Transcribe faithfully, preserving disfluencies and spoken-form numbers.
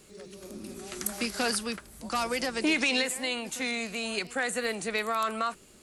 Because we got rid of it. You've been listening to the president of Iran,